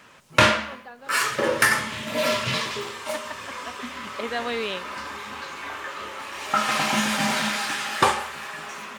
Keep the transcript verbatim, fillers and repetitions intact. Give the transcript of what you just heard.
Está muy bien.